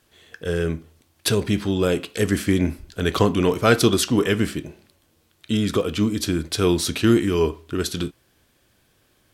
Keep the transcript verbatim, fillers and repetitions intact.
Um, tell people like everything and they can't do no. If I tell the screw everything, he's got a duty to tell security or the rest of the